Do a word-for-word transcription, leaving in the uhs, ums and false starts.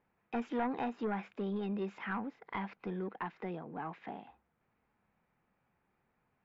As long as you are staying in this house, I have to look after your welfare.